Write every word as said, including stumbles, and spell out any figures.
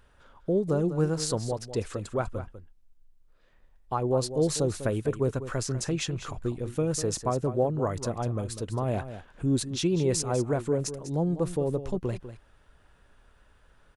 although with a somewhat different weapon. I was also favored with a presentation copy of verses by the one writer I most admire, whose genius I reverenced long before the public.